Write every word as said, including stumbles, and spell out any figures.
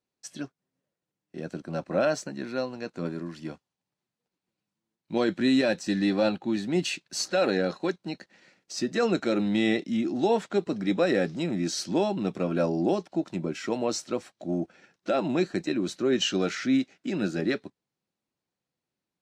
выстрел. Я только напрасно держал наготове ружье. Мой приятель Иван Кузьмич, старый охотник, сидел на корме и, ловко подгребая одним веслом, направлял лодку к небольшому островку. Там мы хотели устроить шалаши и на заре